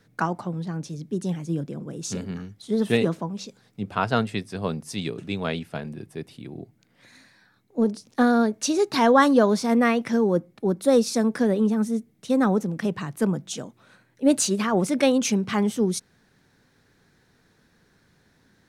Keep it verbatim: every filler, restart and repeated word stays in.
高空上，其实毕竟还是有点危险嘛、嗯、就是有风险。你爬上去之后，你自己有另外一番的这体悟？我呃，其实台湾游山那一刻，我我最深刻的印象是，天哪，我怎么可以爬这么久？因为其他我是跟一群攀树